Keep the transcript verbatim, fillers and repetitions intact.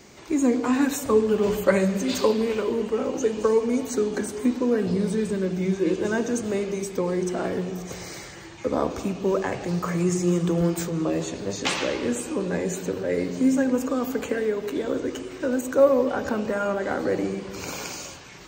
He's like, I have so little friends. He told me in the Uber. I was like, bro, me too, because people are users and abusers. And I just made these story times about people acting crazy and doing too much. And it's just like, it's so nice to like, he's like, let's go out for karaoke. I was like, yeah, let's go. I come down, I got ready.